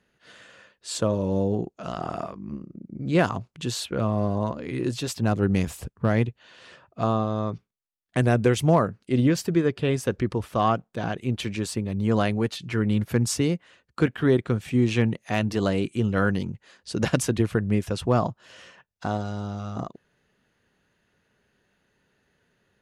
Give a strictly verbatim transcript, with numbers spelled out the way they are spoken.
So, um, yeah, just uh, it's just another myth, right? Uh, and that there's more. It used to be the case that people thought that introducing a new language during infancy could create confusion and delay in learning. So that's a different myth as well. Uh,